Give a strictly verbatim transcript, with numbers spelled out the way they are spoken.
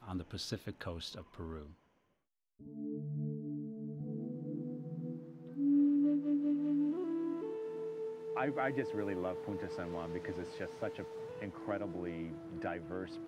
on the Pacific coast of Peru. I, I just really love Punta San Juan because it's just such an incredibly diverse